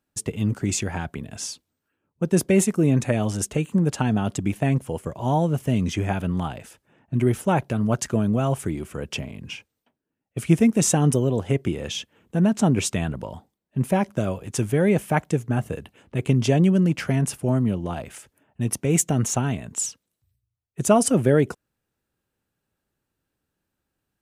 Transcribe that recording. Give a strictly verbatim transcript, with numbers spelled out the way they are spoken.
to increase your happiness. What this basically entails is taking the time out to be thankful for all the things you have in life and to reflect on what's going well for you for a change. If you think this sounds a little hippie-ish, then that's understandable. In fact, though, it's a very effective method that can genuinely transform your life, and it's based on science. It's also very